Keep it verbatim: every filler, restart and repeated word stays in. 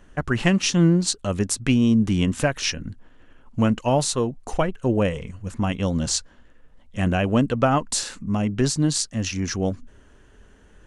Apprehensions of its being the infection went also quite away with my illness, and I went about my business as usual.